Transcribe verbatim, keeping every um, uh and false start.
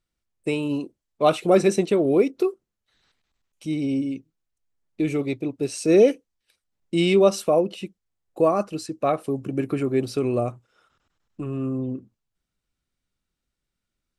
Tem, eu acho que o mais recente é o oito, que eu joguei pelo P C, e o Asphalt quatro, se pá, foi o primeiro que eu joguei no celular. Hum,